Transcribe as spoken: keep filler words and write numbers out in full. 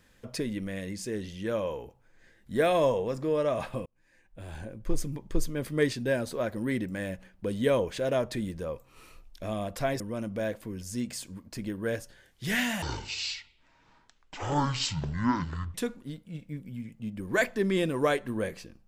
To you, man. He says, yo, yo, what's going on? Uh, put some put some information down so I can read it, man. But yo, shout out to you though. Uh, Tyson running back for Zeke's to get rest. Yes, Tyson. Yeah, you took you you you, you directed me in the right direction.